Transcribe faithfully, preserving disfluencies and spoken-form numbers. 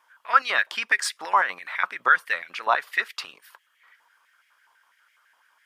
Anya, keep exploring, and happy birthday on July fifteenth.